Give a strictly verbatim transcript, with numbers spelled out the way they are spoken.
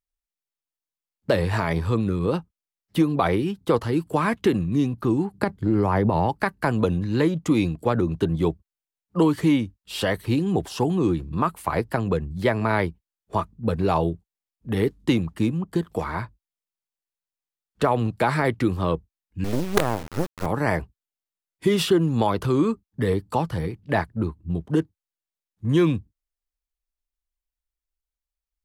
Tệ hại hơn nữa, chương bảy cho thấy quá trình nghiên cứu cách loại bỏ các căn bệnh lây truyền qua đường tình dục đôi khi sẽ khiến một số người mắc phải căn bệnh giang mai hoặc bệnh lậu để tìm kiếm kết quả. Trong cả hai trường hợp, lý do rất rõ ràng: hy sinh mọi thứ để có thể đạt được mục đích. Nhưng